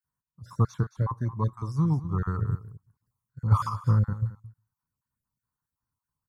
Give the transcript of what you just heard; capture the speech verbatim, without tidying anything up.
אחרי שהכרתי את בת הזוג, איך